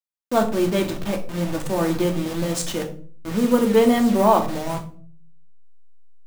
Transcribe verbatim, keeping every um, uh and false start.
Luckily they detected him before he did any mischief, or he would have been in Broadmoor.